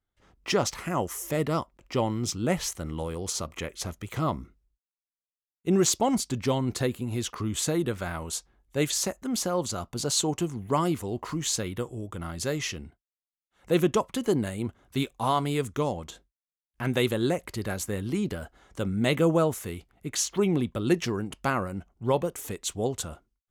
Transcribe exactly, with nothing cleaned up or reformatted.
just how fed up John's less than loyal subjects have become. In response to John taking his crusader vows, they've set themselves up as a sort of rival crusader organisation. They've adopted the name the Army of God, and they've elected as their leader the mega-wealthy, extremely belligerent Baron Robert Fitzwalter.